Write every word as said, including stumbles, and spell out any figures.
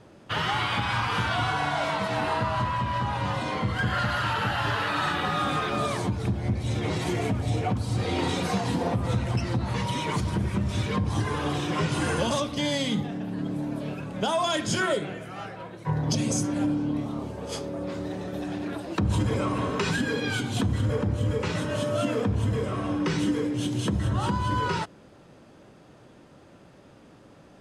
Okej, dawaj G! Jason.